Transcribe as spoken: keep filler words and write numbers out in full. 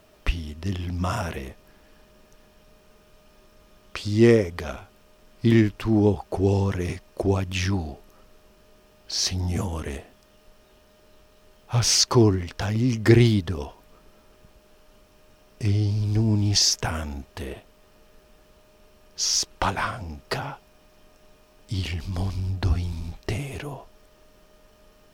del mare. Piega il tuo cuore quaggiù, Signore. Ascolta il grido e in un istante spalanca il mondo intero.